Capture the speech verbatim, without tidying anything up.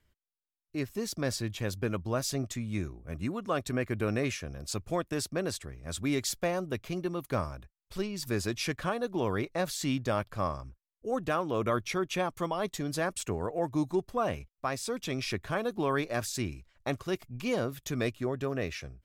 If this message has been a blessing to you and you would like to make a donation and support this ministry as we expand the kingdom of God, please visit Shekinah Glory F C dot com or download our church app from iTunes App Store or Google Play by searching Shekinah Glory F C and click Give to make your donation.